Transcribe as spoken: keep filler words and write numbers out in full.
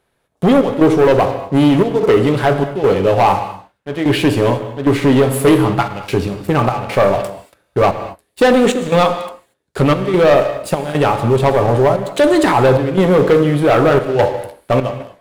不用我多说了吧？你如果北京还不作为的话，那这个事情那就是一件非常大的事情，非常大的事儿了，对吧？现在这个事情呢，可能这个像我刚才讲，很多小粉红说真的假的，对吧？你也没有根据，就在乱说等等。